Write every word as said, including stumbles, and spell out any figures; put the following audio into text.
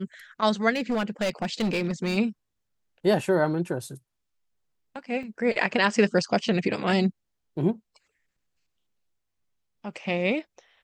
I was wondering if you want to play a question game with me. Yeah, sure. I'm interested. Okay, great. I can ask you the first question if you don't mind. Mhm. Okay.